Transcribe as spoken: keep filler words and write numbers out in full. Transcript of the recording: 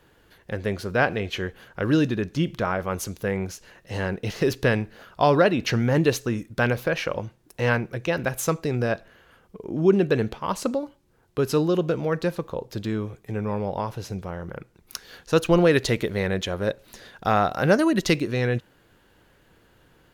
and things of that nature, I really did a deep dive on some things, and it has been already tremendously beneficial. And again, that's something that wouldn't have been impossible, but it's a little bit more difficult to do in a normal office environment. So that's one way to take advantage of it. Uh, another way to take advantage